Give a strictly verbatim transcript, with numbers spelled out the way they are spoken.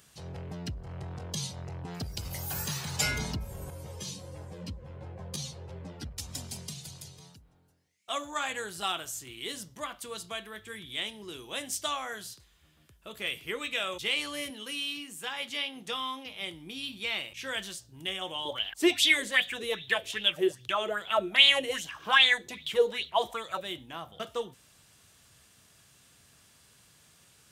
A Writer's Odyssey is brought to us by director Yang Liu and stars... Okay, here we go. Jaylin Lee, Zhaijang Dong, and Mi Yang. Sure, I just nailed all that. Six years after the abduction of his daughter, a man is hired to kill the author of a novel. But the...